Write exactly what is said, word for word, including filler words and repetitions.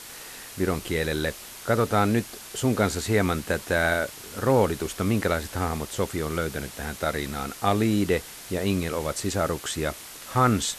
viron kielelle. Katsotaan nyt sun kanssa hieman tätä roolitusta, minkälaiset hahmot Sofi on löytänyt tähän tarinaan. Alide ja Ingel ovat sisaruksia. Hans